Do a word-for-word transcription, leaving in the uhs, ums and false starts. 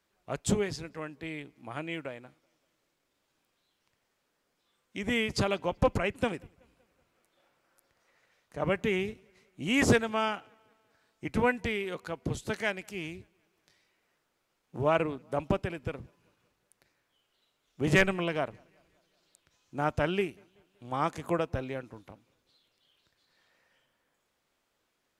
అచ్చు వేసినటువంటి మహనీయుడు ఆయన. ఇది చాలా గొప్ప ప్రయత్నం ఇది. కాబట్టి ఈ సినిమా ఇటువంటి ఒక పుస్తకానికి వారు దంపతులు ఇద్దరు, విజయనిర్మల గారు నా తల్లి, మాకి కూడా తల్లి అంటుంటాం.